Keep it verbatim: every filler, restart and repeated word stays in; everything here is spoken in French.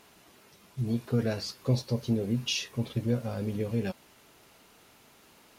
Nicolas Konstantinovitch contribua à améliorer la